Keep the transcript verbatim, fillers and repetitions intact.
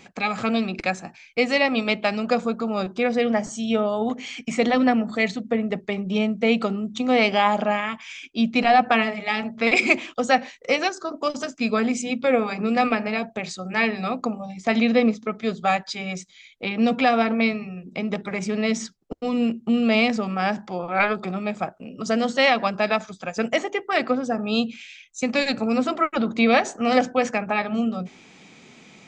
trabajando en mi casa. Esa era mi meta, nunca fue como quiero ser una C E O y ser una mujer súper independiente y con un chingo de garra y tirada para adelante. O sea, esas son cosas que igual y sí, pero en una manera personal, ¿no? Como de salir de mis propios baches, eh, no clavarme en, en depresiones un, un mes o más por algo que no me... fa- O sea, no sé, aguantar la frustración. Ese tipo de cosas a mí siento que como no son productivas, no las puedes cantar al mundo.